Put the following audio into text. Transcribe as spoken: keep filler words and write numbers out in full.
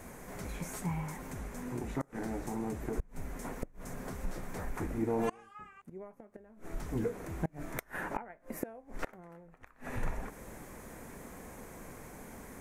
It's just sad. I'm sorry, guys. I'm like that. You don't know. You want something else? Yeah. Okay. All right. So, um.